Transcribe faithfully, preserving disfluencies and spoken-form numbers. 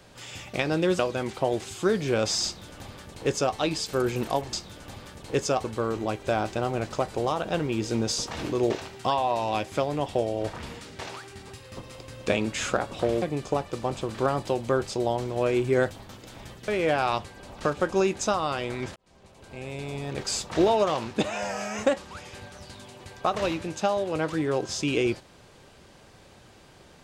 And then there's them called Frigus. It's an ice version of it's a bird like that. And I'm going to collect a lot of enemies in this little... Oh, I fell in a hole. Dang trap hole. I can collect a bunch of Brontoberts along the way here. But yeah, perfectly timed. And explode them! By the way, you can tell whenever you'll see a